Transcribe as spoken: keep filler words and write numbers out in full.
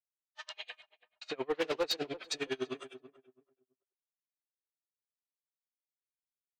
So we're going to listen to